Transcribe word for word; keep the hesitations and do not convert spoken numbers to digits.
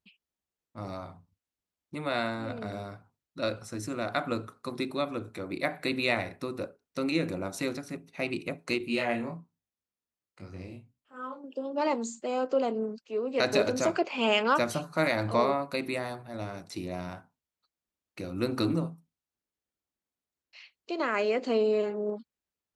Ờ, nhưng mà Ừ. à, đợi, thời xưa là áp lực, công ty cũng áp lực kiểu bị ép ca pê i. Tôi tự- tôi nghĩ là kiểu làm sale chắc sẽ hay bị ép ca pê i đúng không? Kiểu thế. Không, tôi không phải làm sale, tôi làm kiểu dịch À, vụ ch chăm chăm sóc khách hàng á. chăm sóc khách hàng Ừ. có ca pê i không hay là chỉ là kiểu lương cứng thôi? Cái này á thì